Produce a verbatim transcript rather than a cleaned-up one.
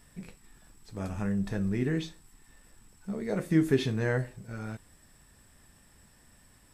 It's about one hundred ten liters. Uh, we got a few fish in there. Uh,